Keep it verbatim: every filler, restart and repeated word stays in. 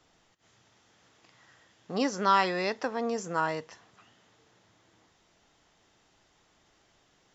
Не знаю, этого не знает.